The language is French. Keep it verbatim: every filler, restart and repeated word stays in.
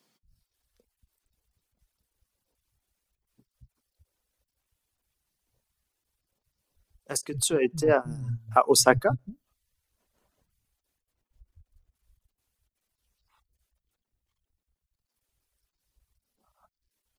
Est-ce que tu as été à, à Osaka?